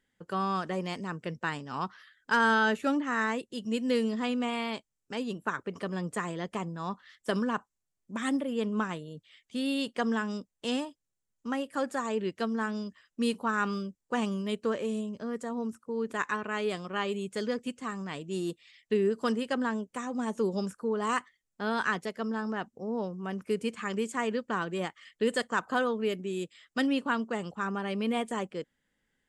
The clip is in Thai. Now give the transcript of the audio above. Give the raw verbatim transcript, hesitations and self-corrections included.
ก็ได้แนะนำกันไปเนาะเอ่อช่วงท้ายอีกนิดนึงให้แม่แม่หญิงฝากเป็นกำลังใจแล้วกันเนาะสำหรับบ้านเรียนใหม่ที่กำลังเอ๊ะไม่เข้าใจหรือกำลังมีความแกว่งในตัวเองเออจะโฮมสคูลจะอะไรอย่างไรดีจะเลือกทิศทางไหนดีหรือคนที่กำลังก้าวมาสู่โฮมสคูลแล้วเอออาจจะกำลังแบบโอ้มันคือทิศทางที่ใช่หรือเปล่าเนี่ยหรือจะกลับเข้าโรงเรียนดีมันมีความแกว่งความอะไรไม่แน่ใจเกิด